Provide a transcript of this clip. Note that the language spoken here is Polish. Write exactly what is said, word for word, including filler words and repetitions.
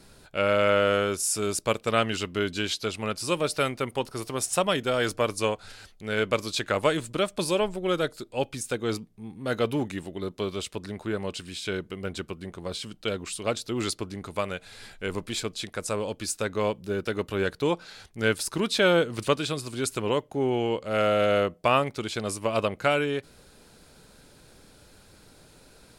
Z, z partnerami, żeby gdzieś też monetyzować ten, ten podcast, natomiast sama idea jest bardzo, bardzo ciekawa i wbrew pozorom w ogóle tak opis tego jest mega długi, w ogóle też podlinkujemy oczywiście, będzie podlinkować, to jak już słuchacie, to już jest podlinkowany w opisie odcinka cały opis tego, tego projektu. W skrócie w dwa tysiące dwudziestym roku e, pan, który się nazywa Adam Curry,